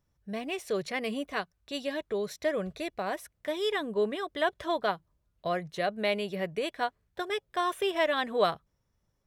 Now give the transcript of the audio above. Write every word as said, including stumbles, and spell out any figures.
मैंने सोचा नहीं था कि यह टोस्टर उनके पास कई रंगों में उपलब्ध होगा और जब मैंने यह देखा तो मैं काफी हैरान हुआ।